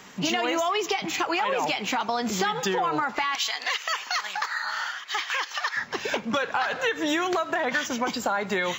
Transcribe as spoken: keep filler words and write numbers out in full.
You Joyce, know, you always get in trouble. We always get in trouble in some form or fashion. I blame her. But uh, if you love the Haggers as much as I do,